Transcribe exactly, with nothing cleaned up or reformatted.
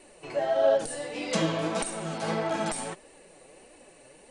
Because of you.